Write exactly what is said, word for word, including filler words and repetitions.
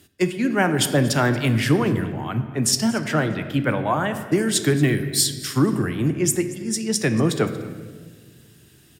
If you'd rather spend time enjoying your lawn instead of trying to keep it alive, there's good news. TruGreen is the easiest and most affordable